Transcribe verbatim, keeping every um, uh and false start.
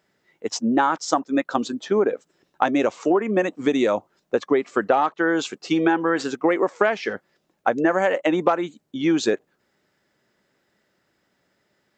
It's not something that comes intuitive. I made a forty minute video that's great for doctors, for team members. It's a great refresher. I've never had anybody use it